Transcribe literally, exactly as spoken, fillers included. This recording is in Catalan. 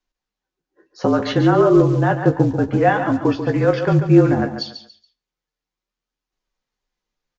Seleccionar l'alumnat que competirà en posteriors campionats.